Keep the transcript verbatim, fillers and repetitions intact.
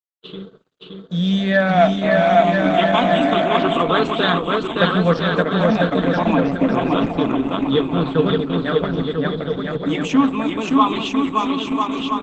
І яка дійсно зможе провести таку важливу, яку сьогодні, якщо ми з вами, що з вами, що з вами,